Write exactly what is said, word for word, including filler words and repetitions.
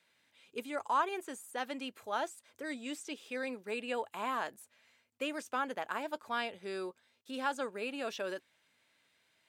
If your audience is seventy plus, they're used to hearing radio ads. They respond to that. I have a client who, he has a radio show that